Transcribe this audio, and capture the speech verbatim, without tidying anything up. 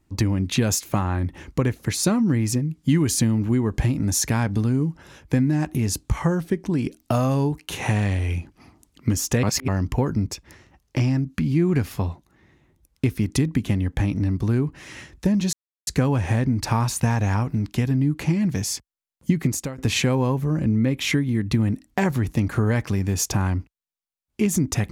doing just fine. But if for some reason you assumed we were painting the sky blue, then that is perfectly okay. Mistakes are important and beautiful. If you did begin your painting in blue, then just go ahead and toss that out and get a new canvas. You can start the show over and make sure you're doing everything correctly this time. Isn't technology